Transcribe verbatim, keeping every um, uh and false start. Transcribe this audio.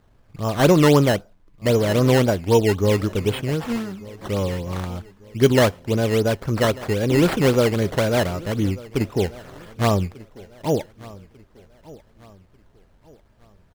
Uh, I don't know when that, by the way, I don't know when that Global Girl Group edition is. Mm. So, uh, good luck whenever that comes out to any listeners that are going to try that out. That'd be pretty cool. Um, oh,